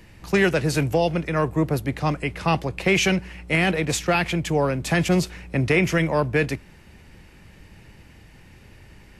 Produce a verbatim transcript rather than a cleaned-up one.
Clear that his involvement in our group has become a complication and a distraction to our intentions, endangering our bid to